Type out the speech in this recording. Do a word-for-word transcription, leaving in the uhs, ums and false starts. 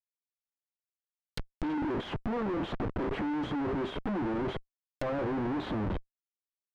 He experienced the pictures with his fingers while he listened.